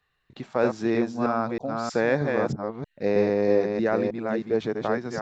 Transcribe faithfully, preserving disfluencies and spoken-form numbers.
que fazer uma conserva é, de alimentos vegetais, assim,